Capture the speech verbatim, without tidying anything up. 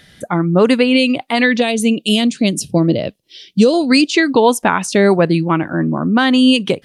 are motivating, energizing, and transformative. You'll reach your goals faster, whether you want to earn more money, get